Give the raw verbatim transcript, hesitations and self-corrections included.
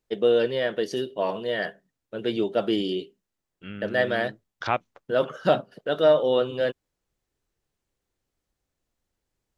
ไอ้เบอร์เนี่ยไปซื้อของเนี่ยมันไปอยู่กระบี่อืจำได้ไหมมครับแล้วก็แล้วก็โอนเงิน